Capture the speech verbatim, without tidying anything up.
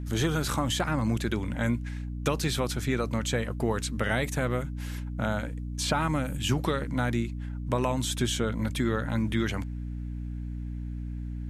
We zullen het gewoon samen moeten doen. En dat is wat we via dat Noordzeeakkoord bereikt hebben. Uh, samen zoeken naar die balans tussen natuur en duurzaam.